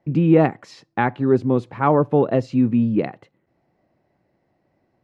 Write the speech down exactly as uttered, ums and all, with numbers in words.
D X, Acura's most powerful S U V yet.